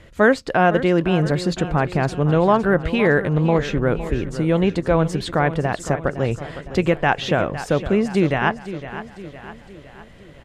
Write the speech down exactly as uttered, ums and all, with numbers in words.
First, uh, the Daily Beans, our sister podcast, will no longer appear in the More She Wrote feed, so you'll need to go and subscribe to that separately to get that show. So please do that.